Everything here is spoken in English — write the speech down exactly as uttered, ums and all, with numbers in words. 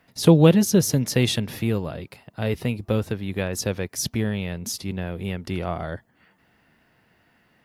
So what does the sensation feel like? I think both of you guys have experienced, you know, E M D R.